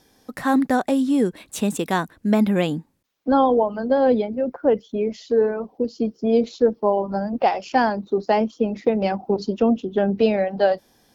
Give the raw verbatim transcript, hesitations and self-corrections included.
com dot a u 前斜杠 mentoring。那我们的研究课题是呼吸机是否能改善阻塞性睡眠呼吸中止症病人的